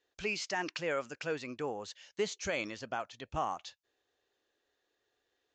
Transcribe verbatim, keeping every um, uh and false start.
Please stand clear of the closing doors. This train is about to depart.